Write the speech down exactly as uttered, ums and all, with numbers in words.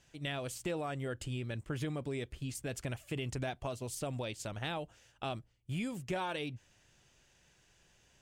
right now is still on your team and presumably a piece that's going to fit into that puzzle some way, somehow. Um, you've got a